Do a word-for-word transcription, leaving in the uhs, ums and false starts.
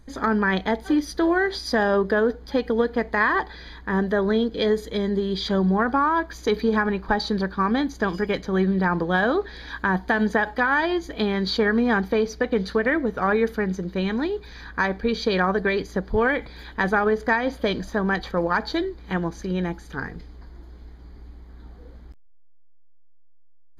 on my Etsy store, so go take a look at that. Um, the link is in the show more box. If you have any questions or comments, don't forget to leave them down below. Uh, thumbs up, guys, and share me on Facebook and Twitter with all your friends and family. I appreciate all the great support. As always, guys, thanks so much for watching, and we'll see you next time.